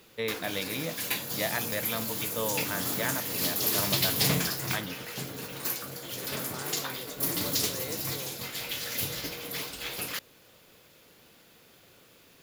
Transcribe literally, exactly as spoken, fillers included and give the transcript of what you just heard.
Eh, alegría, ya al verla un poquito anciana, pues ya pasaron bastantes años. Hermano, y eso, hablando de eso.